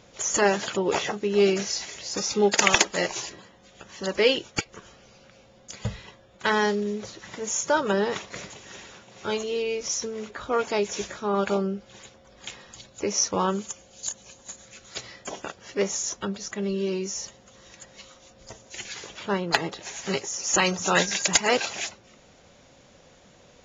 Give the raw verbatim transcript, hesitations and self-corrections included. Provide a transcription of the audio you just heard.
circle which will be used, just a small part of it, for the beak. And for the stomach, I use some corrugated card on this one. But for this, I'm just going to use plain red, and it's the same size as the head.